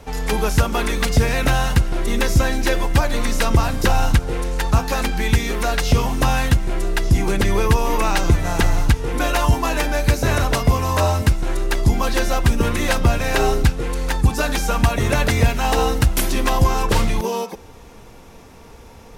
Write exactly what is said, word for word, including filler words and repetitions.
Ugasamba ni kuchena inesanje kuphatikiza mantha. I can't believe that you're mine. Iwe niwe wowala mera umalemekezera makolo wanga kumacheza bwino ndi abale anga kudzandisamalira ndi ana anga mtima wako ndi woko.